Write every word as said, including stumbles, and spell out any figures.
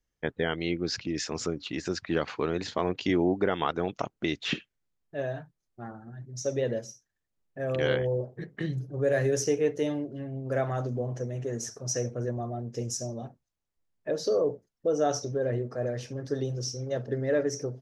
Eu tenho amigos que são santistas que já foram, eles falam que o gramado é um tapete. É. Ah, não sabia dessa. É, É, o, o Beira-Rio eu sei que tem um, um gramado bom também, que eles conseguem fazer uma manutenção lá. Eu sou fãzaço do Beira-Rio, cara. Eu acho muito lindo, assim. É a primeira vez que eu